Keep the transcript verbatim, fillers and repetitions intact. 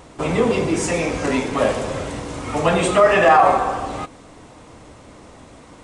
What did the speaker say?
We knew he'd be singing pretty quick, but when you started out,